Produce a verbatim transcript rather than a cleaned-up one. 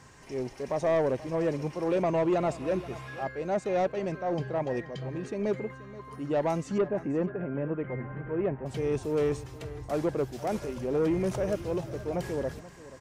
que usted pasaba por aquí, no había ningún problema, no habían accidentes. Apenas se ha pavimentado un tramo de cuatro mil cien metros y ya van siete accidentes en menos de cuarenta y cinco días. Entonces eso es algo preocupante y yo le doy un mensaje a todas las personas que por aquí